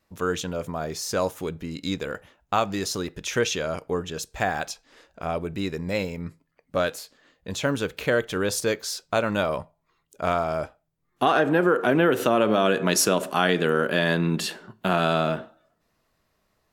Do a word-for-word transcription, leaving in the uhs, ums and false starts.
version of myself would be either. Obviously, Patricia or just Pat uh, would be the name. But in terms of characteristics, I don't know. Uh, I've never I've never thought about it myself either. And uh,